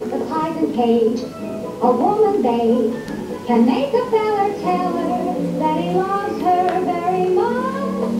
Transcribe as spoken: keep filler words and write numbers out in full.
The tiger cage, a woman babe, can make a fella tell her that he loves her very much.